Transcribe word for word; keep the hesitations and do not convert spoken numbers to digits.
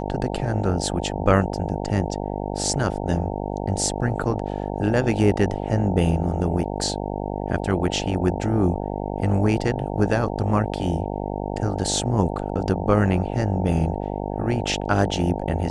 to the candles which burnt in the tent, snuffed them, and sprinkled levigated henbane on the wicks, after which he withdrew and waited without the marquee till the smoke of the burning henbane reached Ajib and his